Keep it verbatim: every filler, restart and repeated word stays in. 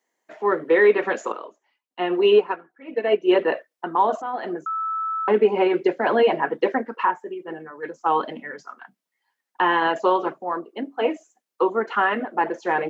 for very different soils. And we have a pretty good idea that a mollisol in Missouri behave differently and have a different capacity than an iridisol in Arizona. Uh, soils are formed in place over time by the surrounding